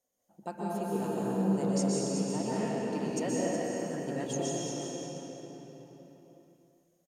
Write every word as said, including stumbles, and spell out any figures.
Va configurar un D N S secundari utilitzat en diversos usos.